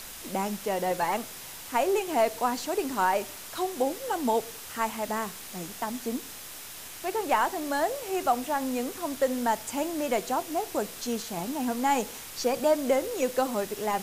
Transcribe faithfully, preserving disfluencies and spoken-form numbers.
đang chờ đợi bạn. Hãy liên hệ qua số điện thoại không bốn năm một hai hai ba bảy tám chín. Quý khán giả thân mến, hy vọng rằng những thông tin mà Techmedia Job Network chia sẻ ngày hôm nay sẽ đem đến nhiều cơ hội việc làm